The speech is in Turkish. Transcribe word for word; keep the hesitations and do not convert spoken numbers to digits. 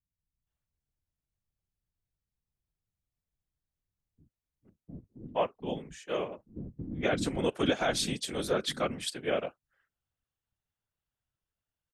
Farklı olmuş ya. Gerçi Monopoly her şey için özel çıkarmıştı bir ara.